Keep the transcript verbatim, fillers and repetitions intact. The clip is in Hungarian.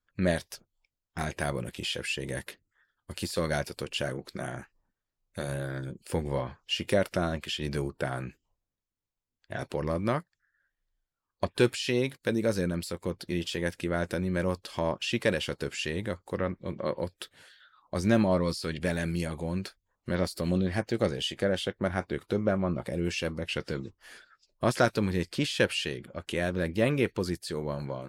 mert általában a kisebbségek a kiszolgáltatottságuknál e, fogva sikertelenek, és egy idő után elporladnak. A többség pedig azért nem szokott irítséget kiváltani, mert ott, ha sikeres a többség, akkor a, a, ott az nem arról szól, hogy velem mi a gond, mert azt tudom mondani, hogy hát ők azért sikeresek, mert hát ők többen vannak, erősebbek, stb. Azt látom, hogy egy kisebbség, aki elvileg gyengébb pozícióban van,